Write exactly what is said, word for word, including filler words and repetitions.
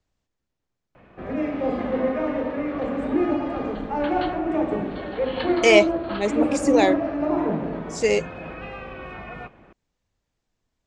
É, mais no maxilar. Você